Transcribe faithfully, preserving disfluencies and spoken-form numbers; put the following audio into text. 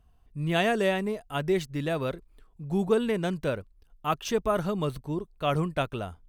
न्यायालयाने आदेश दिल्यावर गुगलने नंतर आक्षेपार्ह मजकूर काढून टाकला.